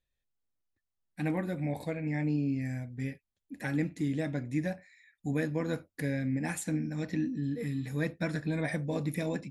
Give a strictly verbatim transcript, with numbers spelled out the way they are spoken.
انا برضك مؤخرا يعني آه، ب- اتعلمت لعبه جديده، وبقيت برضك آه، من احسن الهوايات ال- ال- الهوايات برضك اللي انا بحب اقضي فيها وقت